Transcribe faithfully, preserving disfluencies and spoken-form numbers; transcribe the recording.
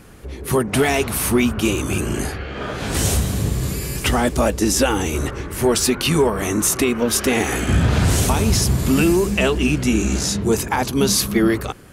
for drag-free gaming. Tripod design for secure and stable stand. Ice blue L E Ds with atmospheric